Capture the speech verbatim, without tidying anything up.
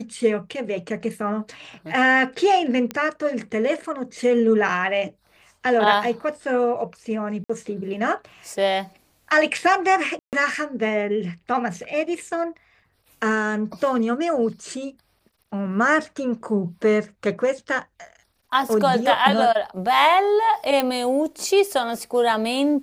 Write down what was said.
Liceo, che vecchia che sono. Eh, chi ha inventato il telefono cellulare? Allora, hai Eh, quattro opzioni possibili, no? sì. Alexander Graham Bell, Thomas Edison, Antonio Meucci o Martin Cooper, che questa, eh, oddio, Ascolta, non... allora, Bell e Meucci sono sicuramente